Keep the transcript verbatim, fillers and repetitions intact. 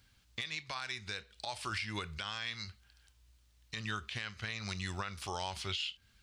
Anybody that offers you a dime in your campaign when you run for office,